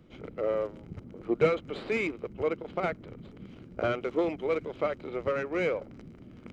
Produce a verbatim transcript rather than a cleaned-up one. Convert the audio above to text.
um, who does perceive the political factors, and to whom political factors are very real.